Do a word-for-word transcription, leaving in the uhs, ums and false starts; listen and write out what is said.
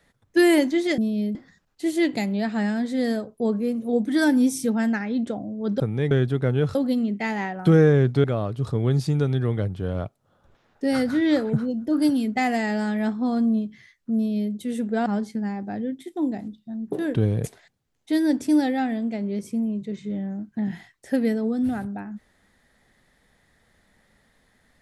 对，就是你，就是感觉好像是我给，我不知道你喜欢哪一种，我都很那个，就感觉很都给你带来了。对对的，就很温馨的那种感觉。对，就是我给都给你带来了，然后你你就是不要吵起来吧，就是这种感觉，就是对，真的听了让人感觉心里就是哎特别的温暖吧。